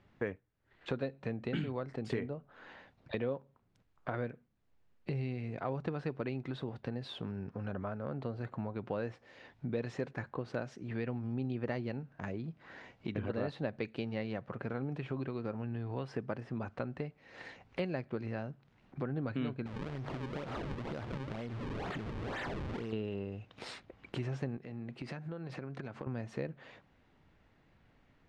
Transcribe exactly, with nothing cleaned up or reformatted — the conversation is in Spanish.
Sí, Yo te, te entiendo, igual te sí, entiendo, pero, a ver, eh, a vos te pasa que por ahí incluso vos tenés un, un hermano, entonces como que podés ver ciertas cosas y ver un mini Brian ahí, y es tipo verdad. tenés una pequeña I A, porque realmente yo creo que tu hermano y vos se parecen bastante en la actualidad. Por eso imagino Mm, que el Brian chiquito se parece bastante a él. Eh, quizás en, en- quizás no necesariamente en la forma de ser,